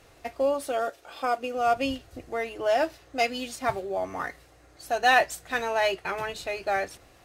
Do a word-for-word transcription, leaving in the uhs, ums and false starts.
Michael's or Hobby Lobby where you live. Maybe you just have a Walmart. So that's kind of like, I want to show you guys